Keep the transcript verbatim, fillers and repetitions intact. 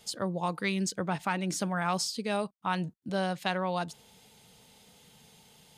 or Walgreens or by finding somewhere else to go on the federal website.